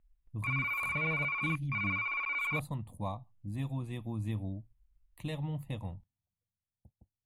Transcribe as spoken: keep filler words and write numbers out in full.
Rue Frère Héribaud, soixante-trois, zéro zéro zéro, Clermont-Ferrand